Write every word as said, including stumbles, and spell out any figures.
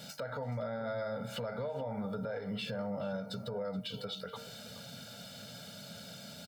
taką flagową, wydaje mi się, tytułem, czy też taką